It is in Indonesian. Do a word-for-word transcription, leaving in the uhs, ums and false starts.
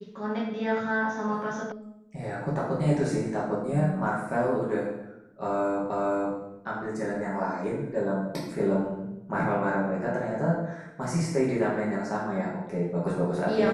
Di-connect dia Kak sama pas setel Ya, aku takutnya itu sih, takutnya Marvel udah eh, ambil jalan yang lain dalam film Marvel-Marvel mereka ternyata masih stay di timeline yang sama ya. Oke, bagus-bagus aja. iya